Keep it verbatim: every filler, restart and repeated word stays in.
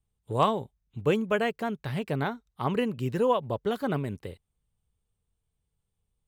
ᱳᱣᱟᱣ, ᱵᱟᱹᱧ ᱵᱟᱰᱟᱭ ᱠᱟᱱ ᱛᱟᱦᱮᱸ ᱠᱟᱱᱟ ᱟᱢᱨᱮᱱ ᱜᱤᱫᱽᱨᱟᱹᱣᱟᱜ ᱵᱟᱯᱞᱟ ᱠᱟᱱᱟ ᱢᱮᱱᱛᱮ ᱾